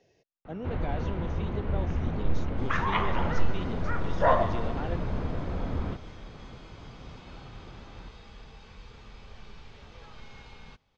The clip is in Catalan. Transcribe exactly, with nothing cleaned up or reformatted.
En una casa, una filla, prou filles, dues filles, massa filles, tres filles i la mare...